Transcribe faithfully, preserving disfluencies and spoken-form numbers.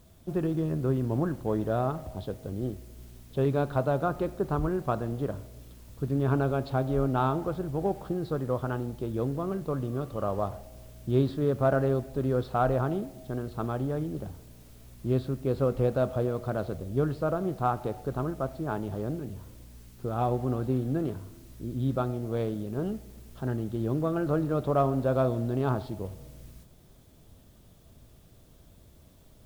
들에게 너희 몸을 보이라 하셨더니 저희가 가다가 깨끗함을 받은지라. 그 중에 하나가 자기의 나은 것을 보고 큰 소리로 하나님께 영광을 돌리며 돌아와 예수의 발 아래 엎드려 살해하니 저는 사마리아인이라. 예수께서 대답하여 가라사대 열 사람이 다 깨끗함을 받지 아니하였느냐? 그 아홉은 어디 있느냐? 이 이방인 외에는 하나님께 영광을 돌리러 돌아온 자가 없느냐 하시고